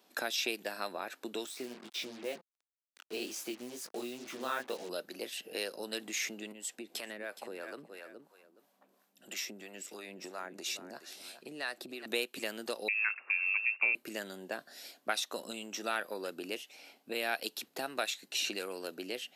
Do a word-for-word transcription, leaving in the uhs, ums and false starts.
birkaç şey daha var. Bu dosyanın içinde e, istediğiniz oyuncular da olabilir. E, onları düşündüğünüz bir kenara koyalım. koyalım. Düşündüğünüz oyuncular dışında. İlla ki bir B planı da olabilir. Planında başka oyuncular olabilir veya ekipten başka kişiler olabilir.